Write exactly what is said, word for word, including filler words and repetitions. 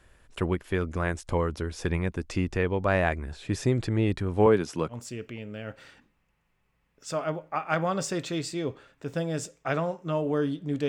Mister Wickfield glanced towards her, sitting at the tea table by Agnes. She seemed to me to avoid his look. I don't see it being there. So I, I, I want to say Chase U. The thing is, I don't know where New Day